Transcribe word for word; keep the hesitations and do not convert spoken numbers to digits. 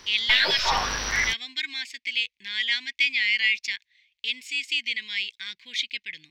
എല്ലാ വർഷവും നവംബർ മാസത്തിലെ നാലാമത്തെ ഞായറാഴ്ച എൻ സി സി ദിനമായി ആഘോഷിക്കപ്പെടുന്നു.